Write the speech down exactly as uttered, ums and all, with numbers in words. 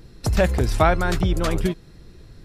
Techers, five man deep, not including.